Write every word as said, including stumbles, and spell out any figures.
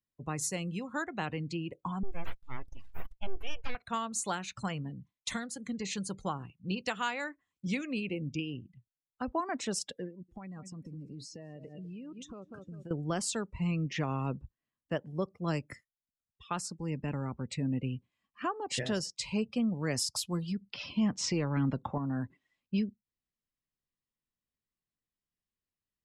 by saying you heard about Indeed on this podcast. Indeed.com slash Clayman. Terms and conditions apply. Need to hire? You need Indeed. I want to just point out something that you said. You took the lesser paying job that looked like possibly a better opportunity. How much yes. does taking risks where you can't see around the corner, you